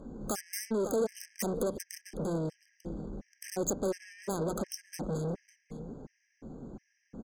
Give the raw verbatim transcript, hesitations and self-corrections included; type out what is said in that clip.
ก็มือก็ยังทำตัวดีเราจะไปว่าว่าเขาแบบนั้น